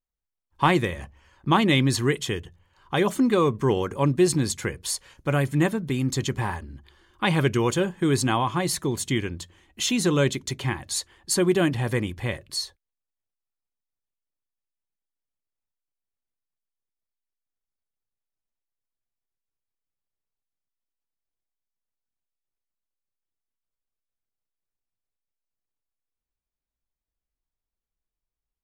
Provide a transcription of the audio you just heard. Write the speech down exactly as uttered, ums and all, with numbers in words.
Hi there, my name is Richard. I often go abroad on business trips, but I've never been to Japan. I have a daughter who is now a high school student. She's allergic to cats, so we don't have any pets.